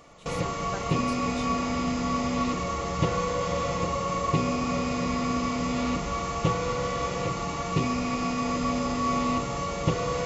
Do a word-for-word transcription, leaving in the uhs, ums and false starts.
She sank back into the